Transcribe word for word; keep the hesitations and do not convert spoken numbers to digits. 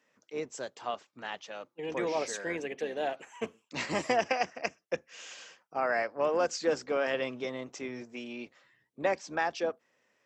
It's a tough matchup. You're going to do a lot sure. of screens, I can tell you that. All right, well, let's just go ahead and get into the next matchup.